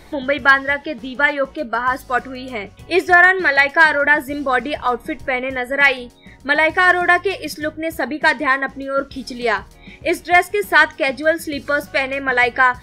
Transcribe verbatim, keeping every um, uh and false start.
मुंबई बांद्रा के दीवा योग के बाहर स्पॉट हुई है। इस दौरान Malaika Arora gym body outfit पहने नजर आई। मलाइका अरोड़ा के इस लुक ने सभी का ध्यान अपनी ओर खींच लिया। इस ड्रेस के साथ कैजुअल स्लीपर्स पहने मलाइका